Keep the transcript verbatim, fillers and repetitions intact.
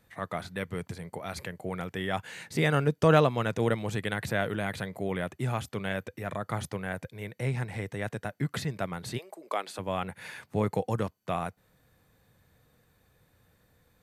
rakas debyyttisin, kun äsken kuunneltiin. Ja siihen on nyt todella monet Uuden Musiikin X ja Yle X:n kuulijat ihastuneet ja rakastuneet, niin eihän heitä jätetä yksin tämän sinkun kanssa, vaan voiko odottaa